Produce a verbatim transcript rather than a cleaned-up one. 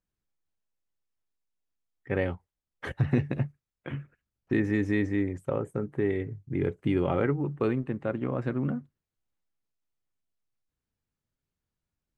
creo. Sí, sí, sí, sí, está bastante divertido. A ver, ¿puedo intentar yo hacer una?